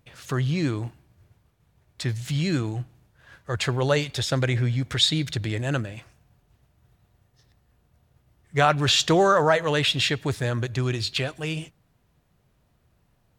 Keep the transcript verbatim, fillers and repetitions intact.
for you to view or to relate to somebody who you perceive to be an enemy. God, restore a right relationship with them, but do it as gently